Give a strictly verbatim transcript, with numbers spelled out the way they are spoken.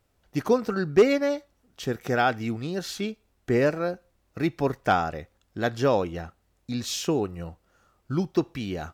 Di contro il bene cercherà di unirsi per riportare la gioia, il sogno, l'utopia